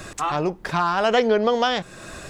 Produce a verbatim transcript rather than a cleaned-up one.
หาลูกค้าแล้วได้เงินบ้างไหม